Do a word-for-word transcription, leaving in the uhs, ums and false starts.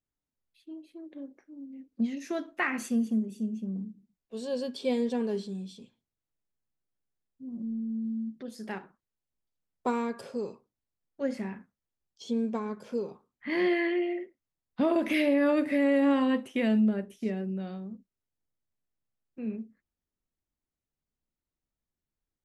星星的重量，你是说大猩猩的猩猩吗？不是，是天上的星星。嗯，不知道，巴克，为啥星巴克。？OK OK 啊，天呐天呐，嗯，